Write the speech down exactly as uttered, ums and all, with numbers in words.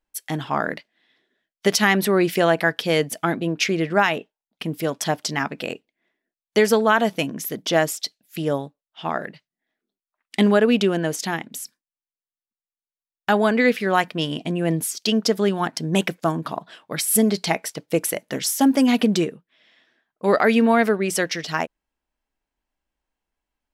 and hard. The times where we feel like our kids aren't being treated right can feel tough to navigate. There's a lot of things that just feel hard. And what do we do in those times? I wonder if you're like me and you instinctively want to make a phone call or send a text to fix it. There's something I can do. Or are you more of a researcher type?